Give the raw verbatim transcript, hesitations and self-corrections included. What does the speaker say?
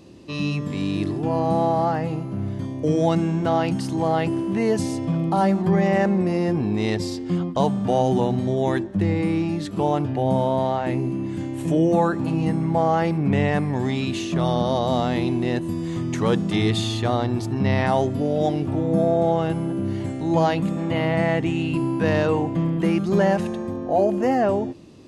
Baby lie. On nights like this, I reminisce of Baltimore days gone by. For in my memory shineth traditions now long gone. Like Natty Boh they'd left, although